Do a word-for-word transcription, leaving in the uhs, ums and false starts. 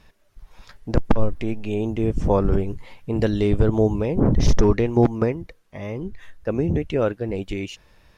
The party gained a following in the labor movement, student movement, and community organizations.